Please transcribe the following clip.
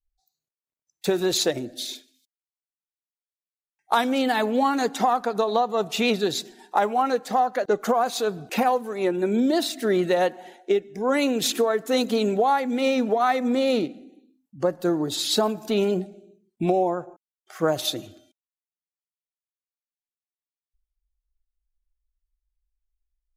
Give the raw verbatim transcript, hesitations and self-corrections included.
to the saints. I mean, I want to talk of the love of Jesus. I want to talk of the cross of Calvary and the mystery that it brings to our thinking. Why me? Why me? But there was something more pressing.